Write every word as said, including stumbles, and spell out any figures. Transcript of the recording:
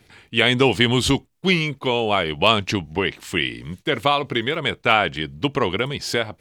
E ainda ouvimos o Queen com I Want to Break Free. Intervalo, primeira metade do programa encerra